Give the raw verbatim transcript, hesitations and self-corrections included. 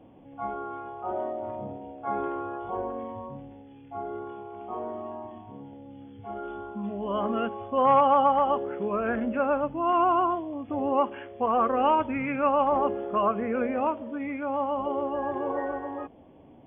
我们曾顺着王座，Para Dios Galilea。